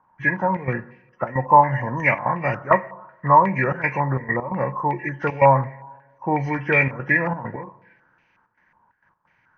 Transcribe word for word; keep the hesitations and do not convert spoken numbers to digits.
chín tháng mười, tại một con hẻm nhỏ và dốc nối giữa hai con đường lớn ở khu Itaewon, khu vui chơi nổi tiếng ở Hàn Quốc.